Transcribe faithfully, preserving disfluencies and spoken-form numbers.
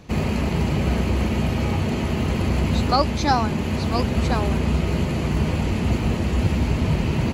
Smoke showing. Smoke showing.